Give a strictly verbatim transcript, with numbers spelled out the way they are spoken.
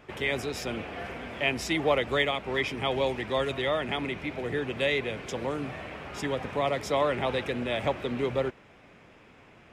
Kansas and and see what a great operation, how well regarded they are, and how many people are here today to, to learn, see what the products are and how they can uh, help them do a better